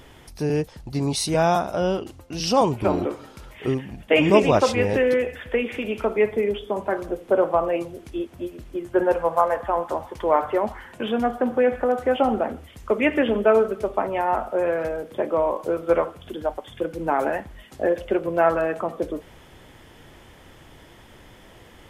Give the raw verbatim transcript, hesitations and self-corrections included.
dymisja rządu. rządu. W tej, no chwili kobiety, w tej chwili kobiety już są tak zdesperowane i, i, i, i zdenerwowane całą tą sytuacją, że następuje eskalacja żądań. Kobiety żądały wycofania y, tego wyroku, który zapadł w Trybunale, y, w Trybunale Konstytucyjnym.